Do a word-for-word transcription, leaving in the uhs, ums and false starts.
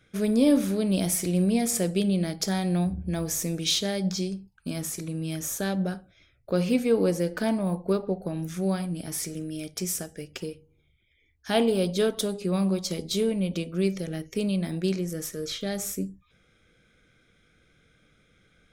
Unyevunyevu ni asilimia sabini na tano na usimbishaji ni asilimia saba, kwa hivyo uwezekano wa kuwepo kwa mvua ni asilimia tisa pekee. Hali ya joto kiwango cha juu ni degree thelathini na mbili za Celsius.